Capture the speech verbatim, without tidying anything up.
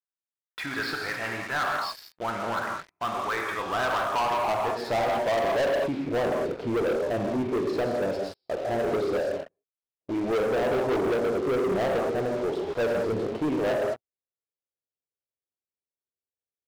To dissipate any doubts, one morning, on the way to the lab I thought of its silent body. Let's keep one tequila and we did some tests, a cannabis said. We were not over whether the good and other chemicals present in tequila